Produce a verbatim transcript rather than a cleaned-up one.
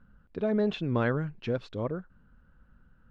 Did I mention Myra, Jeff's daughter?